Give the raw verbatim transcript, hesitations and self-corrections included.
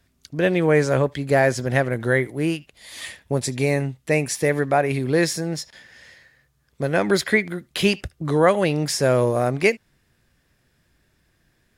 But anyways, I hope you guys have been having a great week. Once again, thanks to everybody who listens. My numbers keep keep growing, so I'm getting